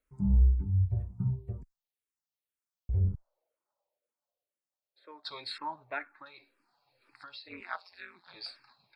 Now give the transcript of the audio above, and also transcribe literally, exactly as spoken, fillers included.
So to install the back plate, first thing you have to do is